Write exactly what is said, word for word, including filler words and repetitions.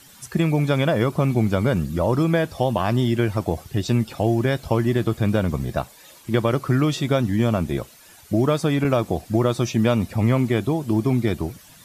스크린 공장이나 에어컨 공장은 여름에 더 많이 일을 하고 대신 겨울에 덜 일해도 된다는 겁니다. 이게 바로 근로시간 유연화인데요. 몰아서 일을 하고 몰아서 쉬면 경영계도 노동계도